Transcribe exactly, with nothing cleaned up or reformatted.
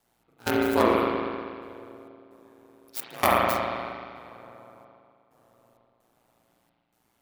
and follow. Start.